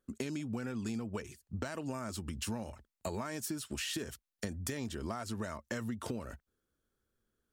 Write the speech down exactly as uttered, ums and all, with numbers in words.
Emmy winner Lena Waithe. Battle lines will be drawn, alliances will shift, and danger lies around every corner.